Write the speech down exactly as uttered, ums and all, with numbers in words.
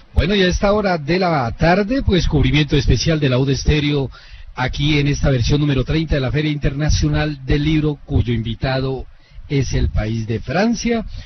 Bueno, ya a esta hora de la tarde, pues cubrimiento especial de la U D Estéreo aquí en esta versión número treinta de la Feria Internacional del Libro, cuyo invitado es el país de Francia.